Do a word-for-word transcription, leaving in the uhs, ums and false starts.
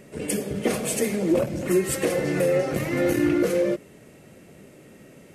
See what it's gonna